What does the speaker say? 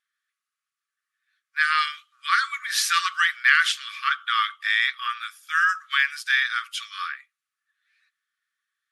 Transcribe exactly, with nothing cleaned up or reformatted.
Now, why would we celebrate National Hot Dog Day on the third Wednesday of July?